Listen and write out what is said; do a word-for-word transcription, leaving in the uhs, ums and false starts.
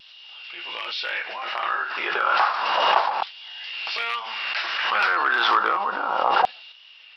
People are going to say, what on earth are you doing? Well, whatever it is we're doing, we're doing it.